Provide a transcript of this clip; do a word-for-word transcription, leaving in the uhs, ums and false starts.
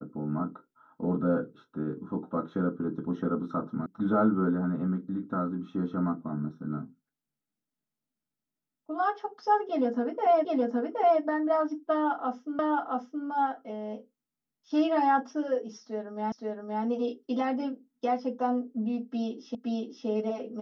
olmak. Orada, işte, ufak ufak şarap üretip o şarabı satmak. Güzel, böyle, hani, emeklilik tarzı bir şey yaşamak var mesela. Kulağa çok güzel geliyor tabii de geliyor tabii de ben birazcık daha aslında aslında e, şehir hayatı istiyorum yani istiyorum yani ileride gerçekten büyük bir şey, bir şehre